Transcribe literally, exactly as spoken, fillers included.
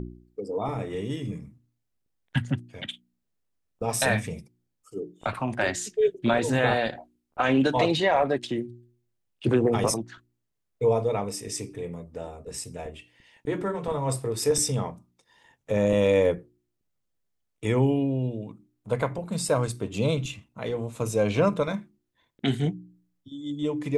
coisa lá, e aí é, dá certo, É, enfim. acontece. Mas Cara, é, ainda ó, tem geada aqui, de vez em aí quando. eu adorava esse, esse clima da, da cidade. Eu ia perguntar um negócio pra você, assim, ó. É, eu daqui a pouco eu encerro o expediente, aí eu vou fazer a janta, né? Uhum. E eu queria